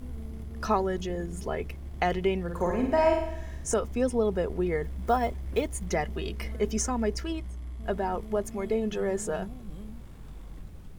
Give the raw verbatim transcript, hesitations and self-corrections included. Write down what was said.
college's like editing recording bay, so it feels a little bit weird, but it's dead week. If you saw my tweets about what's more dangerous, uh,